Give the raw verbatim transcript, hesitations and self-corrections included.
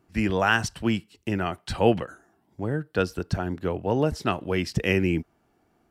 the last week in October. Where does the time go? Well, let's not waste any